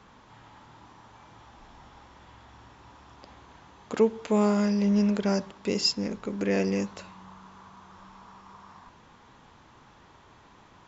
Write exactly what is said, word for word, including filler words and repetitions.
группа ленинград песня кабриолет